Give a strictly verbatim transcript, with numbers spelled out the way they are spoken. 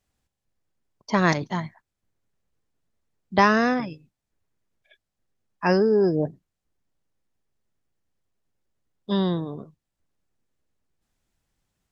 ใช่ใช่ได้เอออืม